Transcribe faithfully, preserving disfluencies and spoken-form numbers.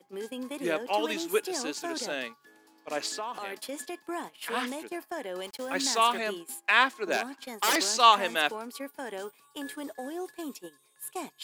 Moving video you have all these witnesses that are saying, but I saw him. Artistic brush will make your photo into a I masterpiece. saw him after that. I saw him after. Transforms your photo into an oil painting, sketch,